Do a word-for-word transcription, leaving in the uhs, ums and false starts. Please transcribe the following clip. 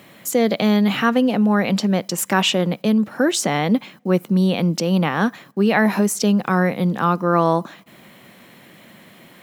in having a more intimate discussion in person with me and Dana, we are hosting our inaugural